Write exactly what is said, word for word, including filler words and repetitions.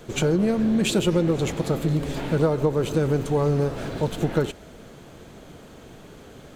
Ja myślę, że będą też potrafili reagować na ewentualne odpukać.